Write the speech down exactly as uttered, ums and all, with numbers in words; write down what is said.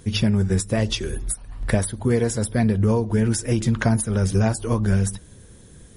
with the statutes. Kasukuwere suspended all Gweru's eighteen councillors last August